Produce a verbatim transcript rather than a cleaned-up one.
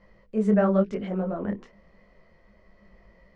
Isabel looked at him a moment.